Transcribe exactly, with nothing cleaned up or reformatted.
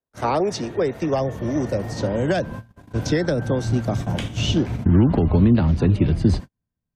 扛起为地方服务的责任，我觉得都是一个好事。如果国民党整体的支持